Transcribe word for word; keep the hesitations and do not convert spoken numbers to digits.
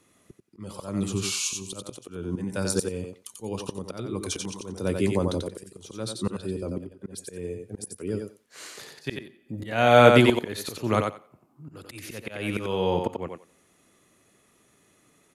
mejorando sus, sus datos, pero en ventas de juegos como tal, lo que solemos comentar aquí en cuanto a P C y consolas, no nos ha ido tan bien en este, en este periodo. Sí, ya digo que esto es una noticia que ha ido... Bueno,